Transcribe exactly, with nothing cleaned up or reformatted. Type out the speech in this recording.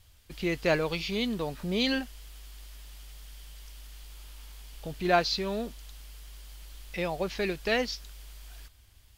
qui était à l'origine, donc mille. Compilation. Et on refait le test.